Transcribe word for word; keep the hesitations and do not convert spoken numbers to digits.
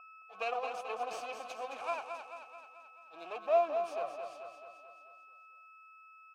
They don't want to, they want to see if it's really hot. And then they burn themselves.